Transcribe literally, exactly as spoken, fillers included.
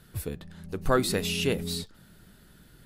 The process shifts.